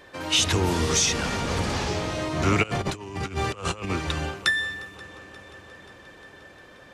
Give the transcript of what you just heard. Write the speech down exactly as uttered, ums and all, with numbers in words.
人を失うブラッド・オブ・バハムート。